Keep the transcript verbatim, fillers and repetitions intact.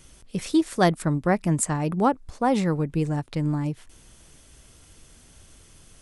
If he fled from Brekonside, what pleasure would be left in life?